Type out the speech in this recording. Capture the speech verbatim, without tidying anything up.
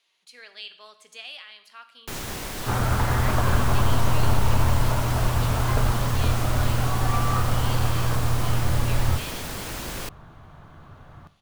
Too relatable. Today I am talking